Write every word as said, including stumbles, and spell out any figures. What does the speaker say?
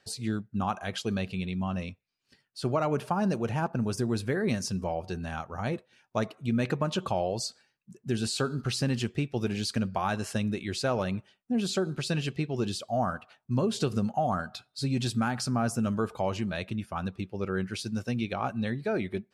you're not actually making any money. So what I would find that would happen was there was variance involved in that, right? Like you make a bunch of calls. There's a certain percentage of people that are just going to buy the thing that you're selling. There's a certain percentage of people that just aren't. Most of them aren't. So you just maximize the number of calls you make and you find the people that are interested in the thing you got, and there you go. You're good.